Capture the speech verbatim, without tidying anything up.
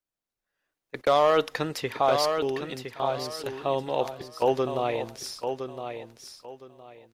The Garrard County High School in Taos is the home of the Golden Lions.